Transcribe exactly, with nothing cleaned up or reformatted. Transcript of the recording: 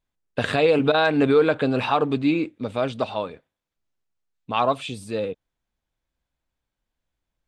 تخيل بقى ان بيقول لك ان الحرب دي ما فيهاش ضحايا. معرفش ازاي.